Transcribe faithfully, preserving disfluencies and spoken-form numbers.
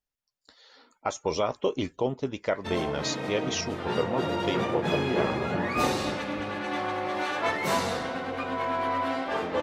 Ha sposato il conte di Cardenas e ha vissuto per molto tempo a Milano.